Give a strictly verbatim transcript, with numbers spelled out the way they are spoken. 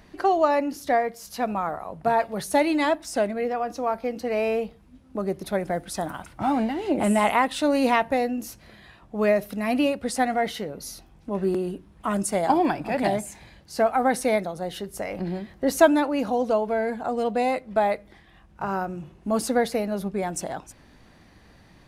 One starts tomorrow, but we're setting up, so anybody that wants to walk in today will get the twenty-five percent off. Oh, nice. And that actually happens with ninety-eight percent of our shoes will be on sale. Oh my goodness. Okay? So, of our sandals, I should say. Mm-hmm. There's some that we hold over a little bit, but um, most of our sandals will be on sale.